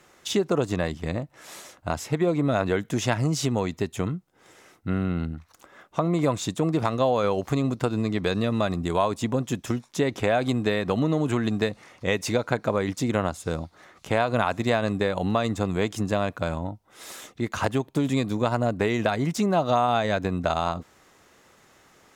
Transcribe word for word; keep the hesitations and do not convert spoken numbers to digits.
시에 떨어지나 이게. 아, 새벽이면 열두 시, 한 시 뭐 이때쯤. 음. 황미경 씨, 쫑디 반가워요. 오프닝부터 듣는 게 몇 년 만인데. 와우, 이번 주 둘째 개학인데 너무너무 졸린데 애 지각할까봐 일찍 일어났어요. 개학은 아들이 하는데 엄마인 전 왜 긴장할까요? 이게 가족들 중에 누가 하나 내일 나 일찍 나가야 된다.